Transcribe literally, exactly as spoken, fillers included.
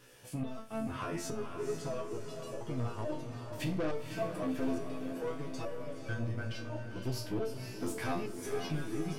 Eine heiße Tage Trockene Haut, Fieber, Fieberanfälle sind Folge, werden die Menschen bewusstlos. Das kann zwischen